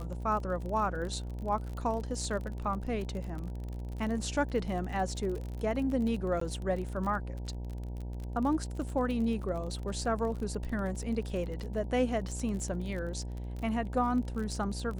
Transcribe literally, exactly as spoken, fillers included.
the Father of Waters, Walker called his servant Pompey to him, and instructed him as to getting the Negroes ready for market. Amongst the forty Negroes were several whose appearance indicated that they had seen some years, and had gone through some service